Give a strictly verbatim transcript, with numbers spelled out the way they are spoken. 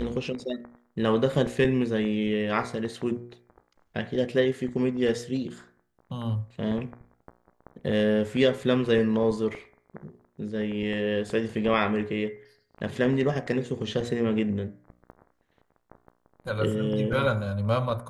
نخش مثلا، لو دخل فيلم زي عسل اسود، اكيد هتلاقي فيه كوميديا صريخ. مم. فاهم؟ آه في افلام زي الناظر، زي آه، صعيدي في الجامعه الامريكيه. الافلام دي الواحد كان نفسه يخشها سينما جدا. الافلام دي آه فعلا يعني مهما